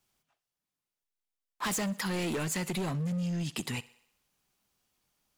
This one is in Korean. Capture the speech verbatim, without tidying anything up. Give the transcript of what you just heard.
화장터에 여자들이 없는 이유이기도 해.